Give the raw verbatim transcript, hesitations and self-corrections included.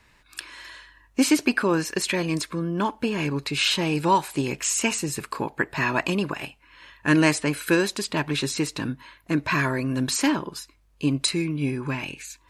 This is because Australians will not be able to shave off the excesses of corporate power anyway, unless they first establish a system empowering themselves in two new ways.